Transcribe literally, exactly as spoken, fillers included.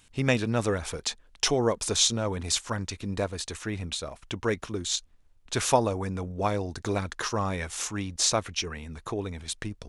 He made another effort, tore up the snow in his frantic endeavors to free himself, to break loose, to follow in the wild, glad cry of freed savagery in the calling of his people.